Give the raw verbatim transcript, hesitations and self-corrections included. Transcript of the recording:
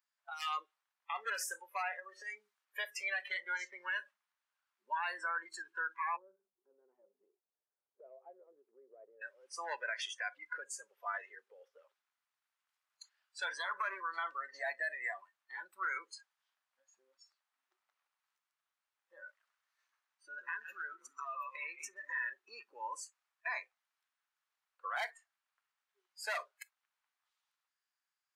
Um, I'm going to simplify everything. fifteen I can't do anything with. Y is already to the third power, and then I have Z. So I'm, I'm just rewriting it. It's a little bit extra step. You could simplify it here both, though. So does everybody remember the identity element? Nth root. Can I see this? There we go. So the nth root of a to the n equals a. Correct? So,